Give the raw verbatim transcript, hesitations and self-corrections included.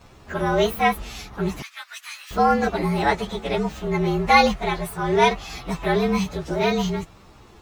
Cordobesas, con nuestras propuestas de fondo, con los debates que creemos fundamentales para resolver los problemas estructurales de nuestra